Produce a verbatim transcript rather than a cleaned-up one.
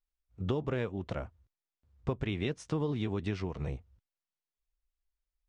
«Доброе утро», — поприветствовал его дежурный.